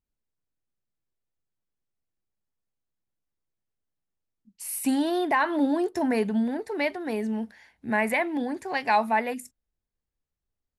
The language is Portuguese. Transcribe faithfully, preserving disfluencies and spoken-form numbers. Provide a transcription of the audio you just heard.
Sim, dá muito medo, muito medo mesmo. Mas é muito legal, vale a... ex-